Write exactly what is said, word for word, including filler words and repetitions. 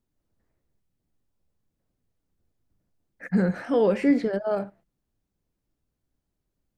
我是觉得。